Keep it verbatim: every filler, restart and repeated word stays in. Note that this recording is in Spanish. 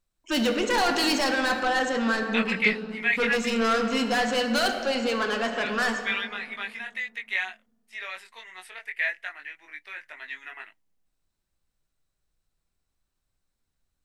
Pues yo pensaba utilizar una para hacer más No, porque burritos, porque si imagínate, no, si hacer dos, pues se van a gastar pero, más. pero ima- imagínate, te queda, si lo haces con una sola, te queda el tamaño del burrito del tamaño de una mano.